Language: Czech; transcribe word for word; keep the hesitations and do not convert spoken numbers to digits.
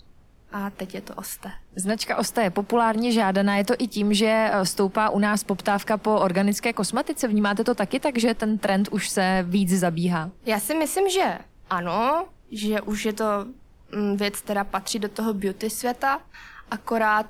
A teď je to Oste. Značka Oste je populárně žádaná, je to i tím, že stoupá u nás poptávka po organické kosmetice. Vnímáte to taky tak, že ten trend už se víc zabíhá? Já si myslím, že ano, že už je to věc, která patří do toho beauty světa, akorát